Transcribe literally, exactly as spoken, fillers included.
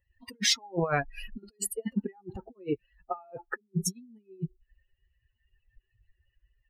трешовая. Ну, то есть это прям такой а, комедийный